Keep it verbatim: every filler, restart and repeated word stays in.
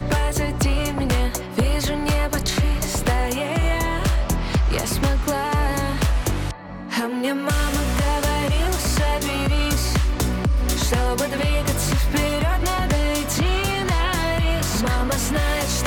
Позади меня вижу небо чистое, я смогла. А мне мама говорила, соберись, чтобы двигаться вперед, надо идти на риск. Мама знает, что